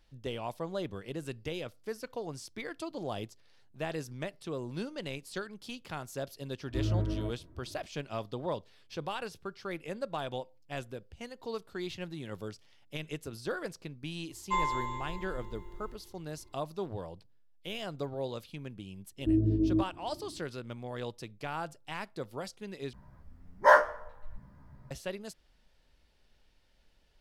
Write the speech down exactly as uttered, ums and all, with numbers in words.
day off from labor. It is a day of physical and spiritual delights that is meant to illuminate certain key concepts in the traditional Jewish perception of the world. Shabbat is portrayed in the Bible as the pinnacle of creation of the universe, and its observance can be seen as a reminder of the purposefulness of the world and the role of human beings in it. Shabbat also serves as a memorial to God's act of rescuing the Israelites by setting this